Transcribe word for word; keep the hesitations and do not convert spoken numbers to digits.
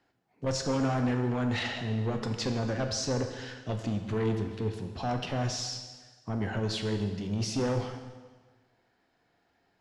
What's going on, everyone, and welcome to another episode of the Brave and Faithful podcast. I'm your host, Raiden Dionisio.